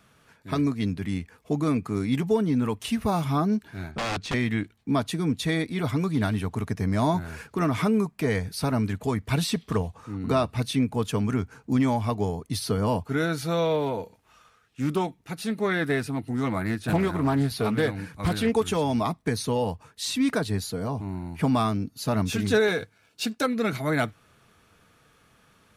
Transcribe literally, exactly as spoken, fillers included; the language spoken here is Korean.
네. 한국인들이 혹은 그 일본인으로 기화한 네. 어, 제일 막 지금 제일 한국인 아니죠. 그렇게 되면 네. 그러나 한국계 사람들이 거의 팔십 퍼센트가 음. 파친코점을 운영하고 있어요. 그래서 유독 파친코에 대해서만 공격을 많이 했잖아요. 공격을 많이 했었는데 파친코점 앞에서 시위까지 했어요. 음. 혐한 사람들이. 실제 식당들은 가만히 놔.